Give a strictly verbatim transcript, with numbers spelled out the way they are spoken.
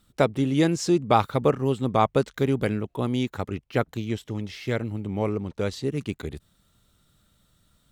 تبدیلیَن سۭتۍ باخبر روزنہٕ باپتھ کٔرِو بین الاقوٲمی خبرٕ چیک یُس تُہنٛدۍ شیئرَن ہُنٛد مۄل مُتٲثِر ہٮ۪کہِ کٔرِتھ۔